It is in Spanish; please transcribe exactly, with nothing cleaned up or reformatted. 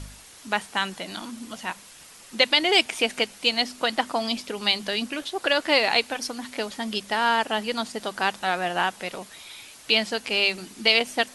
bastante, ¿no? O sea, depende de si es que tienes cuentas con un instrumento. Incluso creo que hay personas que usan guitarras. Yo no sé tocar, la verdad, pero pienso que debe ser